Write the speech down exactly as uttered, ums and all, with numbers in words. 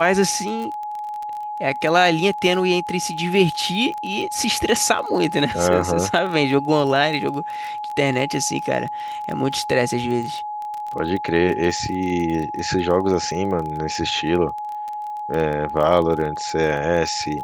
Mas assim, é aquela linha tênue entre se divertir e se estressar muito, né? Você uhum. sabe bem, jogo online, jogo de internet, assim, cara, é muito estresse às vezes. Pode crer, Esse, esses jogos assim, mano, nesse estilo, é, Valorant, C S,